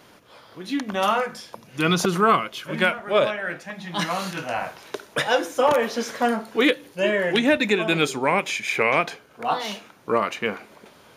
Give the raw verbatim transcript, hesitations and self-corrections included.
Would you not? Dennis's Raj. We got what? Require attention drawn to that. I'm sorry, it's just kind of we, there. We had to get a Dennis Raj shot. Raj? Raj, yeah.